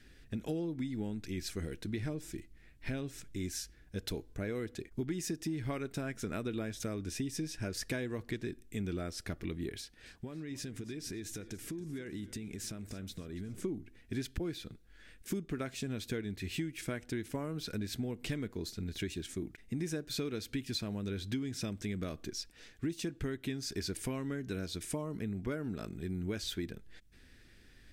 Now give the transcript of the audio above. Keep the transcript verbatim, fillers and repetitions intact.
And all we want is for her to be healthy. Health is a top priority. Obesity, heart attacks and other lifestyle diseases have skyrocketed in the last couple of years. One reason for this is that the food we are eating is sometimes not even food. It is poison. Food production has turned into huge factory farms and is more chemicals than nutritious food. In this episode I speak to someone that is doing something about this. Richard Perkins is a farmer that has a farm in Värmland in West Sweden.